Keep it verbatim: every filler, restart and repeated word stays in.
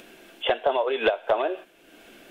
shantama olii lakkaman